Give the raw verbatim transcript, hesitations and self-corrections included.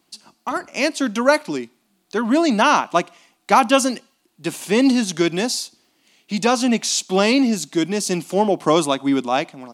aren't answered directly. They're really not. Like, God doesn't defend his goodness. He doesn't explain his goodness in formal prose like we would like. And we're like,